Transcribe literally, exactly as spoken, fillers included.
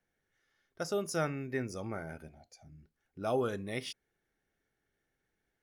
das uns an den Sommer erinnert, an laue Nächte,